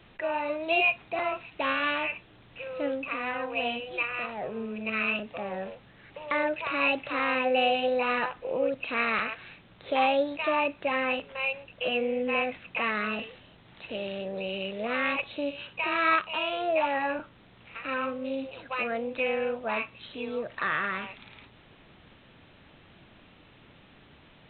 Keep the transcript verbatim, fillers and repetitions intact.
Con little star, thương thao về là u nai tờ. Áo thai thai lê là u thà. Chase a diamond in the sky. Chili la chi da ayo. How me wonder what you are.